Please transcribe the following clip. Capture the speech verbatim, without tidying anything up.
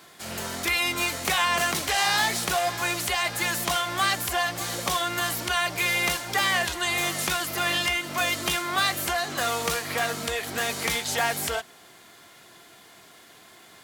Ты не карандаш, чтобы взять и сломаться. У нас многоэтажные чувства, лень подниматься, на выходных накричаться.